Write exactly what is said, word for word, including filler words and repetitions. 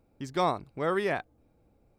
He's gone. Where are we at?